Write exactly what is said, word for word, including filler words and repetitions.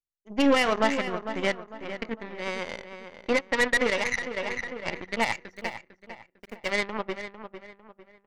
دي هواية والله حلوة بجد، فكرة إن في ناس كمان ده بيريحها، يعني بيديلها إحساس، فكرة كمان إن هما بي